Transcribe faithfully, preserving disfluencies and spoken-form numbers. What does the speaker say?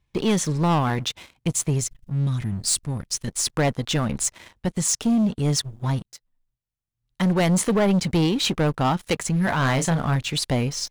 is large. It's these modern sports that spread the joints, but the skin is white. And when's the wedding to be? She broke off, fixing her eyes on Archer's face.